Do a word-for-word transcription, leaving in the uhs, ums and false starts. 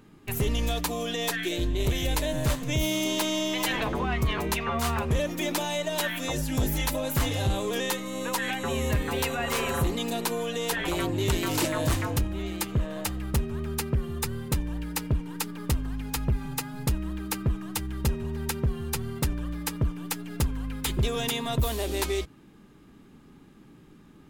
Sininga kule kene. We are meant to be. Baby, my love is Lucy Bossy away. Sininga kule kene. Niwe ni makona baby.